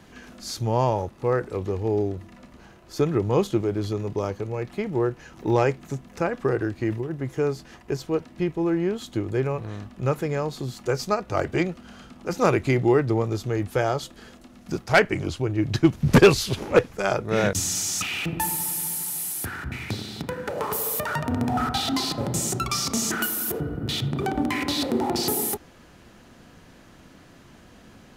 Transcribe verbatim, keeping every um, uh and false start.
small part of the whole syndrome. Most of it is in the black and white keyboard, like the typewriter keyboard, because it's what people are used to. They don't, mm. nothing else is, that's not typing. That's not a keyboard, the one that's made fast. The typing is when you do this like that. Right.